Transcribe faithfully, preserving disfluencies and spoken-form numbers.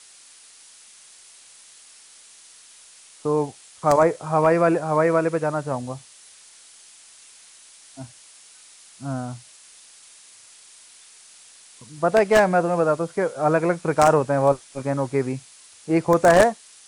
तो हवाई हवाई वाले हवाई वाले पे जाना चाहूंगा। हाँ। पता है क्या है, मैं तुम्हें बताता हूँ, उसके अलग अलग प्रकार होते हैं वॉल्केनो के भी। एक होता है